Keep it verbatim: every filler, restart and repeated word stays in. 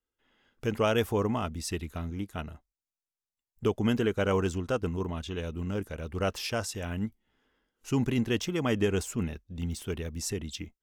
pentru a reforma Biserica Anglicană. Documentele care au rezultat în urma acelei adunări, care a durat șase ani, sunt printre cele mai de răsunet din istoria bisericii.